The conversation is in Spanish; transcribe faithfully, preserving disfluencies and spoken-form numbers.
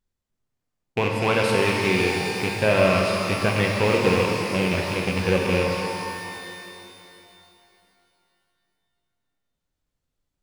Por fuera se ve que, que estás, que estás mejor, pero no me imagino que no te lo puedas.